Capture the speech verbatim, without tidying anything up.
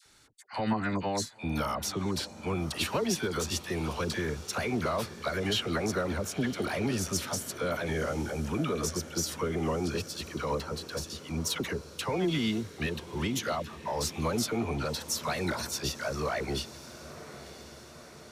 Hau mal einen raus. Na, absolut. Und ich freue mich sehr, dass ich den heute zeigen darf, weil er mir schon lange sehr am Herzen liegt. Und eigentlich ist es fast äh, eine, ein, ein Wunder, dass es bis Folge neunundsechzig gedauert hat, dass ich ihn zücke. Tony Lee mit Reach Up aus neunzehnhundertzweiundachtzig. Also eigentlich